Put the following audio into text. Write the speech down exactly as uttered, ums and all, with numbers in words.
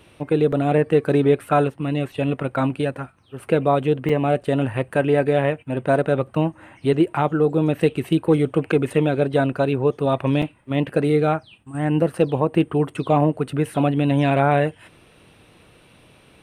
के लिए बना रहे थे। करीब एक साल मैंने उस चैनल पर काम किया था, उसके बावजूद भी हमारा चैनल हैक कर लिया गया है। मेरे प्यारे प्यारे भक्तों, यदि आप लोगों में से किसी को यूट्यूब के विषय में अगर जानकारी हो तो आप हमें कमेंट करिएगा। मैं अंदर से बहुत ही टूट चुका हूँ, कुछ भी समझ में नहीं आ रहा है।